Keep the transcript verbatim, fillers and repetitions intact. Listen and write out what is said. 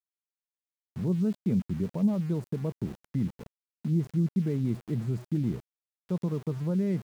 Вот зачем тебе понадобился батут, Филька, если у тебя есть экзоскелет, который позволяет